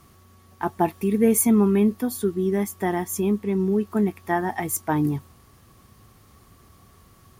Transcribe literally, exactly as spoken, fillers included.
A partir de ese momento su vida estará siempre muy conectada a España.